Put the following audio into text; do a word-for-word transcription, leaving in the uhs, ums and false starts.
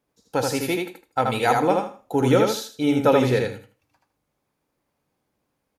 Pacífic, amigable, curiós i intel·ligent.